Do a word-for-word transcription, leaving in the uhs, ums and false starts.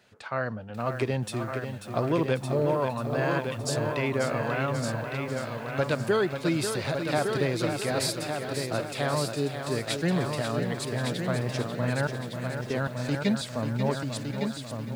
retirement, and I'll get into get into a little bit more on that and some data around that. But I'm very pleased to have, have today as our guest a talented, extremely talented, experienced financial planner, Darren Beacons from Northeast Beacons from